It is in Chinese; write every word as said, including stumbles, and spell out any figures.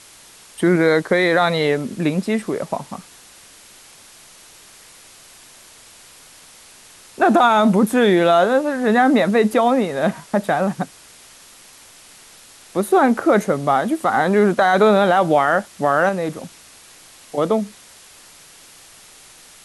就是可以让你零基础也画画。那当然不至于了，那是人家免费教你的，还展览不算课程吧，就反正就是大家都能来玩儿玩儿的那种活动。